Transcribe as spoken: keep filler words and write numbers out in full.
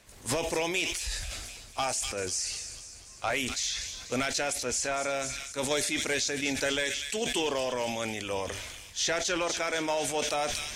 Vă promit astăzi, aici, în această seară, că voi fi președintele tuturor românilor și a celor care m-au votat